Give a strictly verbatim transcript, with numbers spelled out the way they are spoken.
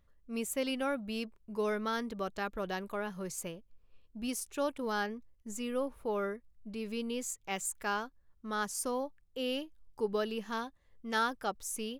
মিচেলিনৰ বিব গোৰমাণ্ড বঁটা প্ৰদান কৰা হৈছে বিষ্ট্ৰ'ট ওৱান জিৰ' ফ'ৰ ডিভিনিছ এস্কা মাছ' এ কুবলিহা না কপচি